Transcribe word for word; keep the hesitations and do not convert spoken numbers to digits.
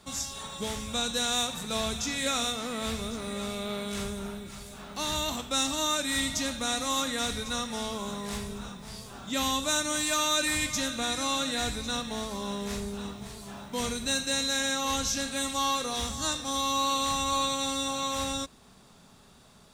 گنبد افلاکیه آه بهاری که برایت نماند یاور و یاری که برایت نماند برده دل عاشق ما را همان